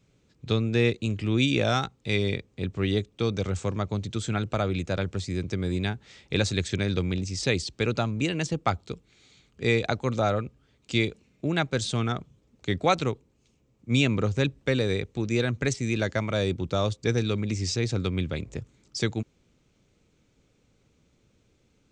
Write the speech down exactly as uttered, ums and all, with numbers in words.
donde incluía eh, el proyecto de reforma constitucional para habilitar al presidente Medina en las elecciones del dos mil dieciséis. Pero también en ese pacto eh, acordaron que una persona, que cuatro miembros del P L D pudieran presidir la Cámara de Diputados desde el dos mil dieciséis al dos mil veinte. Se cumplió